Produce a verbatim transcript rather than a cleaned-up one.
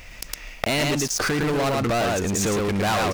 And it's created a lot of buzz in Silicon Valley.